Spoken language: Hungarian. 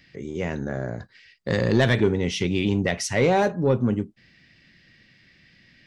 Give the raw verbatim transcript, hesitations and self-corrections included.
ilyen levegőminőségi index helyett volt mondjuk